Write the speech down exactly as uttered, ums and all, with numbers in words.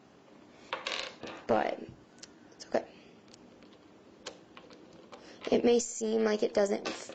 but it's okay. It may seem like it doesn't